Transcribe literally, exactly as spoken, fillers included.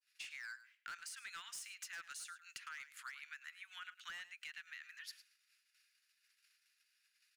Chair. I'm assuming all seats have a certain time frame, and then you want to plan to get them in. I mean, there's